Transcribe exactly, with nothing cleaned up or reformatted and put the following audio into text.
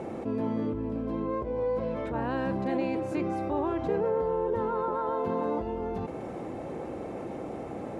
five, ten, eight, six, four, two.